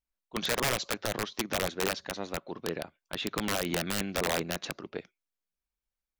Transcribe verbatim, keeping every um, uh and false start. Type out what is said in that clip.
Conserva l'aspecte rústic de les velles cases de Corbera, així com l'aïllament del veïnatge proper.